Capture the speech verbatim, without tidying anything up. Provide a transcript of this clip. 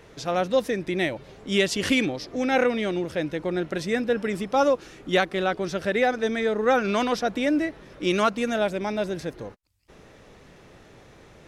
A las doce en Tineo, y exigimos una reunión urgente con el presidente del Principado, ya que la Consejería de Medio Rural no nos atiende y no atiende las demandas del sector.